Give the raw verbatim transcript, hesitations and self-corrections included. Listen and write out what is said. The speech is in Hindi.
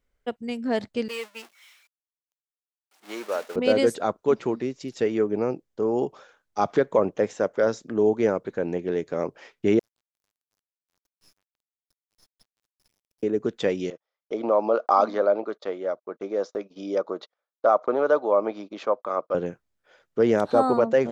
अपने घर के लिए भी। यही बात है, बता, अगर आपको छोटी चीज चाहिए होगी ना तो आपका कॉन्टेक्ट, आपके पास लोग यहाँ पे करने के लिए काम, यही के लिए कुछ चाहिए, एक नॉर्मल आग जलाने कुछ चाहिए आपको, ठीक है, ऐसे घी या कुछ, तो आपको नहीं पता गोवा में घी की शॉप कहाँ पर है, तो यहाँ पे आपको पता है